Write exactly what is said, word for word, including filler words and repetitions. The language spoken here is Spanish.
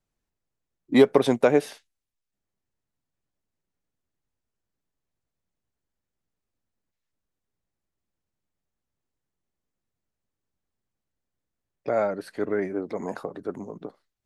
¿Y de porcentajes? Claro, es que reír es lo mejor del mundo.